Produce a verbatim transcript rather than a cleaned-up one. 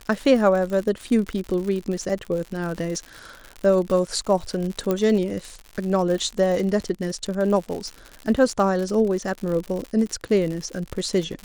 I fear, however, that few people read Miss Edgeworth nowadays, though both Scott and Turgenev acknowledged their indebtedness to her novels, and her style is always admirable in its clearness and precision.